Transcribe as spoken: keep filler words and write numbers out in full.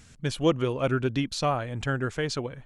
Miss Woodville uttered a deep sigh and turned her face away.